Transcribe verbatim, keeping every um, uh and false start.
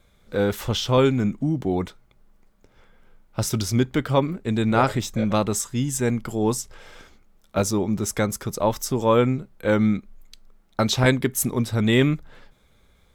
äh, verschollenen U-Boot. Hast du das mitbekommen? In den Nachrichten ja, ja. war das riesengroß. Also um das ganz kurz aufzurollen, ähm, anscheinend gibt es ein Unternehmen,